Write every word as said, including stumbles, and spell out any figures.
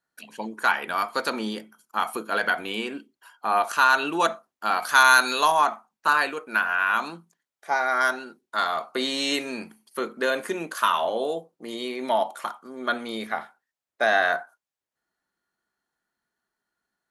ฟงไก่เนาะก็จะมีอ่าฝึกอะไรแบบนี้เอ่อคานลวดอ่าคานลอดใต้ลวดหนามคานอ่าปีนฝึกเดินขึ้นเขามีหมอบคละมันมีค่ะแต่